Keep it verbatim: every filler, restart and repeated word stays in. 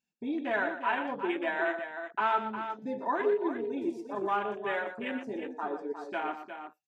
Be there. I will be there. Um, they've already released a lot of their hand sanitizer stuff.